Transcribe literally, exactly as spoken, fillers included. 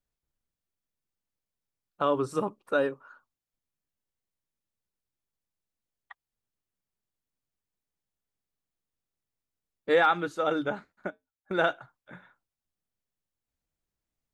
اه بالظبط ايوه. ايه يا عم السؤال ده؟ لا.